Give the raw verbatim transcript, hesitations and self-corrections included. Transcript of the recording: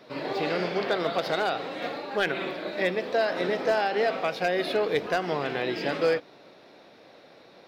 Si no nos multan no pasa nada. Bueno, en esta, en esta área pasa eso, estamos analizando esto.